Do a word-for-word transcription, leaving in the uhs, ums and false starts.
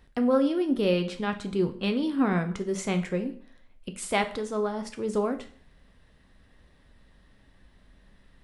And will you engage not to do any harm to the sentry, except as a last resort?